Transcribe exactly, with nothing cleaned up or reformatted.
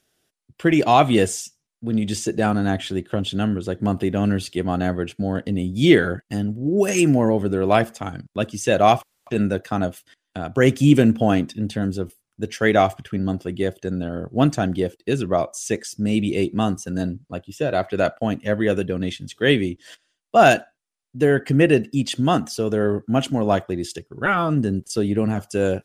pretty obvious when you just sit down and actually crunch the numbers. Like monthly donors give on average more in a year and way more over their lifetime. Like you said, often the kind of uh, break-even point in terms of the trade-off between monthly gift and their one-time gift is about six, maybe eight months. And then, like you said, after that point, every other donation's gravy. But they're committed each month, so they're much more likely to stick around. And so you don't have to